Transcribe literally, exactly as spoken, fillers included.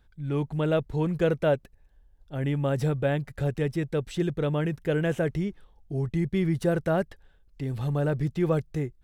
लोक मला फोन करतात आणि माझ्या बँक खात्याचे तपशील प्रमाणित करण्यासाठी ओ.टी.पी. विचारतात तेव्हा मला भीती वाटते.